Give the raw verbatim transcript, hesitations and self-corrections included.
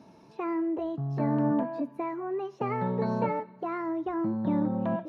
上帝就我只在乎你想不想要拥有，